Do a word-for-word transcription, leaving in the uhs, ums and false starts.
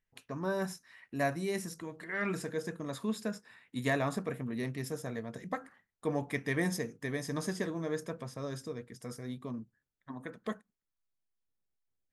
poquito más, la diez es como que ah, le sacaste con las justas, y ya la once, por ejemplo, ya empiezas a levantar, y ¡pac! Como que te vence, te vence. No sé si alguna vez te ha pasado esto de que estás ahí con, como que te, ¡pac!